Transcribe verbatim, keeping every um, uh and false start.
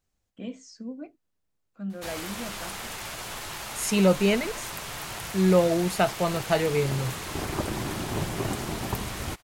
¿Qué sube cuando la lluvia pasa? Si lo tienes, lo usas cuando está lloviendo.